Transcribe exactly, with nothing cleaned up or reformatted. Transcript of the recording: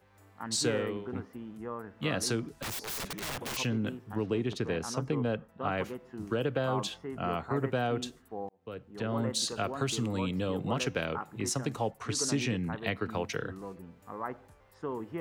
And so, here you're gonna see your yeah, so a question related to this, something that I've read about, uh, heard about, but don't uh, personally know much about, is something called precision agriculture.